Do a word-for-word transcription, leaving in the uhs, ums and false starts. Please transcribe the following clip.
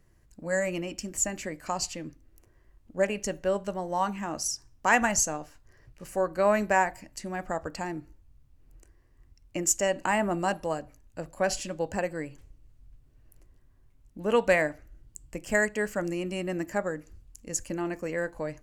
wearing an eighteenth century costume, ready to build them a longhouse by myself before going back to my proper time. Instead, I am a mudblood of questionable pedigree. Little Bear, the character from The Indian in the Cupboard, is canonically Iroquois.